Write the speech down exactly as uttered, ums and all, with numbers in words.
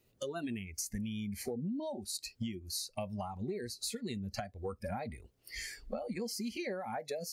eliminates the need for most use of lavaliers, certainly in the type of work that I do. Well, you'll see here, I just